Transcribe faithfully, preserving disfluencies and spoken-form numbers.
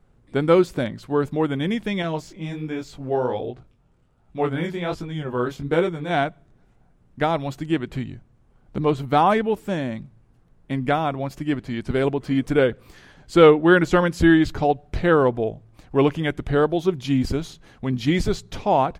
than those things, worth more than anything else in this world, more than anything else in the universe, and better than that, God wants to give it to you. The most valuable thing, and God wants to give it to you. It's available to you today. So we're in a sermon series called Parable. We're looking at the parables of Jesus. When Jesus taught,